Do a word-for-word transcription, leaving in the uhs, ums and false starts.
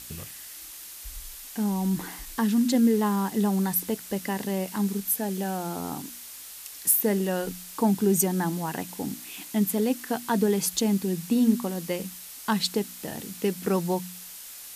Um, ajungem la, la un aspect pe care am vrut să-l, să-l concluzionăm oarecum. Înțeleg că adolescentul, dincolo de așteptări, de provocări,